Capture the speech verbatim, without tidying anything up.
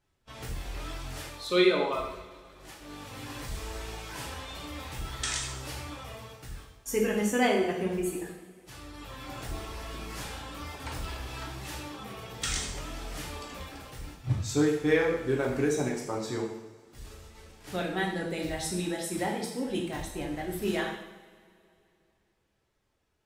सोई ahogado. Soy profesora de educación física. Soy C E O de una empresa en expansión. Formándote en las universidades públicas de Andalucía.